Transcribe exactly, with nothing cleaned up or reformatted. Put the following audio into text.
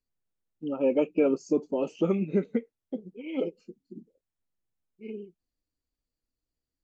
هي جت كده بالصدفة أصلا.